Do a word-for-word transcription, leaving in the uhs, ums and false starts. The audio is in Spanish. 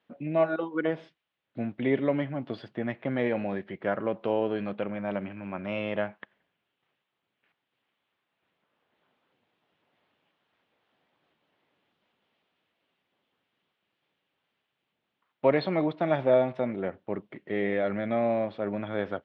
no logres cumplir lo mismo, entonces tienes que medio modificarlo todo y no termina de la misma manera. Por eso me gustan las de Adam Sandler, porque, eh, al menos algunas de esas.